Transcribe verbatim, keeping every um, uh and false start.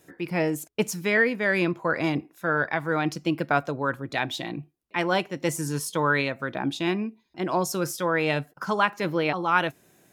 because it's very, very important for everyone to think about the word redemption. I like that this is a story of redemption and also a story of collectively a lot of